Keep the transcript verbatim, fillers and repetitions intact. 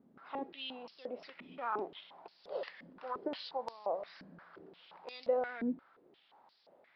Happy thirty-six shots, four pistol balls, and um,